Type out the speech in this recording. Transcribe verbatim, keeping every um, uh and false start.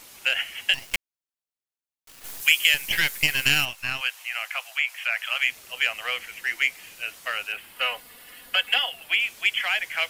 the weekend trip in and out. Now it's, you know, a couple weeks, actually. I'll be, I'll be on the road for three weeks as part of this. So, but no, we, we try to cover